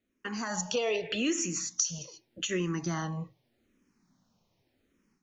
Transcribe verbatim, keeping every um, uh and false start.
And has Gary Busey's teeth dream again.